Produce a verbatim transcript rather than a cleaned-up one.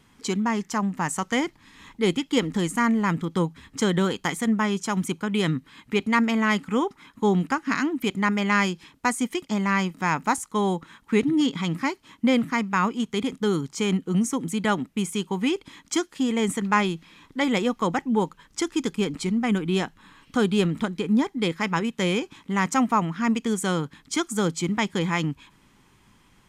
chuyến bay trong và sau Tết. Để tiết kiệm thời gian làm thủ tục, chờ đợi tại sân bay trong dịp cao điểm, Vietnam Airlines Group gồm các hãng Vietnam Airlines, Pacific Airlines và Vasco khuyến nghị hành khách nên khai báo y tế điện tử trên ứng dụng di động pê xê Covid trước khi lên sân bay. Đây là yêu cầu bắt buộc trước khi thực hiện chuyến bay nội địa. Thời điểm thuận tiện nhất để khai báo y tế là trong vòng hai mươi tư giờ trước giờ chuyến bay khởi hành.